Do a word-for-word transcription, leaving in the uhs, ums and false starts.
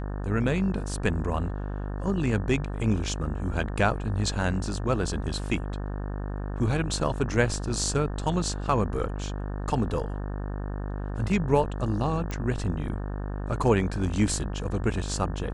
There remained at Spinbronn only a big Englishman who had gout in his hands as well as in his feet, who had himself addressed as Sir Thomas Hawerburch, Commodore, and he brought a large retinue, according to the usage of a British subject.